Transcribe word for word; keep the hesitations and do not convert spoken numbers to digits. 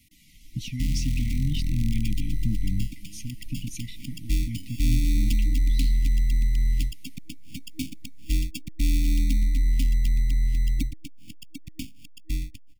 Ich höre Sie gar nicht an meiner Datenbank, sagte die Sachbearbeiterin lautlos.